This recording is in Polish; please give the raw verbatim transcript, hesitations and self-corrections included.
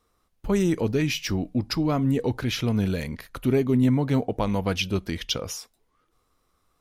Po jej odejściu uczułam nieokreślony lęk, którego nie mogę opanować dotychczas.